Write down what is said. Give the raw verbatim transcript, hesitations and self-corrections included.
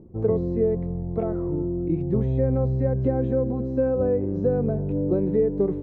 Trosiek prachu, ich duše nosia ťažobu celej zeme, len vietor